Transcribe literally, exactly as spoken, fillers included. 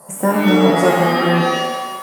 Sen de uzak